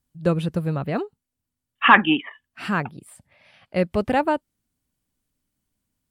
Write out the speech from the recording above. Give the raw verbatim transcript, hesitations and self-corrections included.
Dobrze to wymawiam? Haggis. Haggis. Potrawa